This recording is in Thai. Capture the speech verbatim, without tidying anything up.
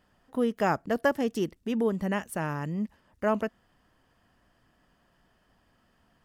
คุยกับดร.ไพจิตรวิบูลย์ธนสารรองประ